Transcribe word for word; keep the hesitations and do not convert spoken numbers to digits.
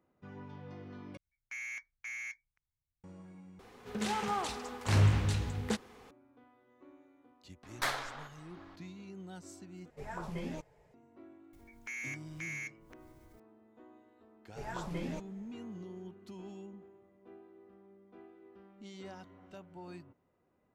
Теперь я знаю, ты на свете. И каждую минуту я тобой